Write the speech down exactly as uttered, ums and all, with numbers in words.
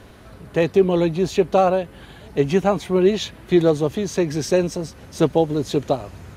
Te etimologjisë shqiptare e gjithanshmërisht filozofisë së ekzistencës së popullit shqiptar.